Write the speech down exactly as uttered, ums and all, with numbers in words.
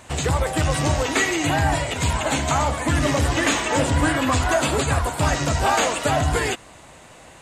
Gotta give us what we need. Hey, our freedom of speech is freedom of death. We got to fight the powers that be.